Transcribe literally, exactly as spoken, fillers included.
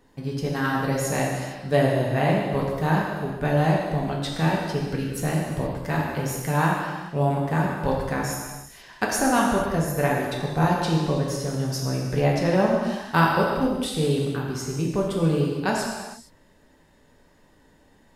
Nájdete na adrese w w w bodka kúpele pomlčka teplice bodka es ká lomka podcast. Ak sa vám podcast Zdravíčko páči, povedzte o ňom svojim priateľom a odporúčte im, aby si vypočuli aspoň